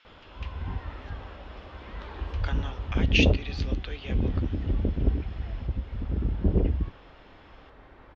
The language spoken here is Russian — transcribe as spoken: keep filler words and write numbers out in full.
Канал А четыре Золотое Яблоко.